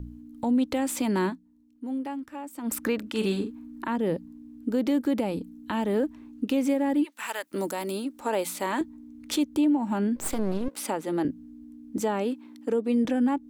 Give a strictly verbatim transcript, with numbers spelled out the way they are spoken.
अमिताभ सेनआ मुंदांखा संस्कृतगिरि आरो गोदो गोदाय आरो गेजेरारि भारत मुगानि फरायसा क्षिति म'हन सेननि फिसाजोमोन, जाय रबिन्द्रनाथ